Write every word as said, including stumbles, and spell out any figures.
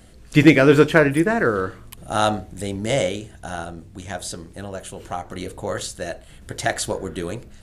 Do you think others will try to do that, or? Um, they may. Um, we have some intellectual property, of course, that protects what we're doing.